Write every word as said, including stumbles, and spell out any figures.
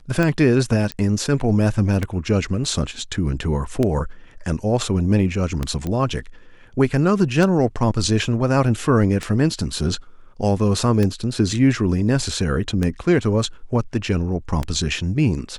The fact is that in simple mathematical judgments, such as two and two are four, and also in many judgments of logic, we can know the general proposition without inferring it from instances, although some instance is usually necessary to make clear to us what the general proposition means.